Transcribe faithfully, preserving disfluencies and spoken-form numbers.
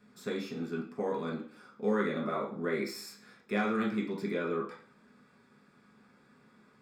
conversations in Portland, Oregon about race, gathering people together,